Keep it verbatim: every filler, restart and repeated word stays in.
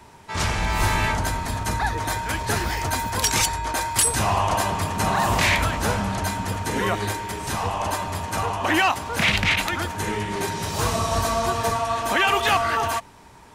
भैया भैया रुक जा।